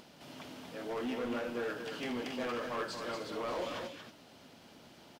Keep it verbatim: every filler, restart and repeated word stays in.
and will even let their human counterparts come as well.